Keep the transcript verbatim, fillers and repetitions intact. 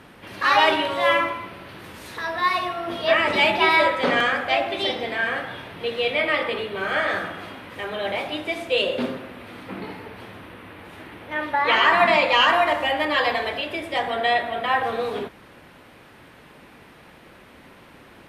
How are you? How are you? Ah, thank you Sajana. Thank you Sajana. இன்னைக்கு என்ன நாள் தெரியுமா? நம்மளோட டீச்சர்ஸ் டே. நம்ம யாரோட யாரோட பிறந்த நாளை நம்ம டீச்சர்ஸ் டே கொண்டாடுறோம்?